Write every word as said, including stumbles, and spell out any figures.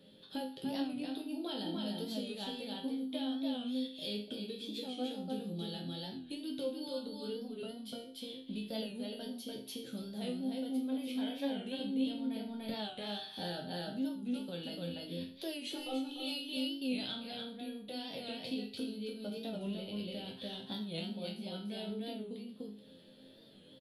হয়তো আমি কিন্তু ঘুমালাম, হয়তো সেই রাতে ঘুমটা আমি একটু বেশি সকাল সকাল ঘুমালাম, কিন্তু তবুও দুপুরে ঘুম পাচ্ছে, বিকালে ঘুম পাচ্ছে, সন্ধ্যায় ঘুম পাচ্ছে, মানে সারা সারা দিন যেমন এমন একটা বিরক্তিকর লাগে। তো এই সব মিলিয়ে আমরা রুটিনটা এটা ঠিক ঠিক যে কথাটা বললে এটা আমি একমত যে আমরা আমরা রুটিন খুব